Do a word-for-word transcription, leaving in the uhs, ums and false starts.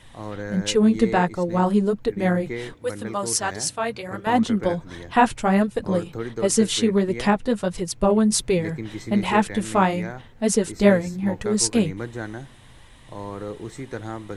and chewing tobacco while he looked at Mary with the most satisfied air imaginable, half triumphantly, as if she were the captive of his bow and spear, and half defying, as if daring her to escape.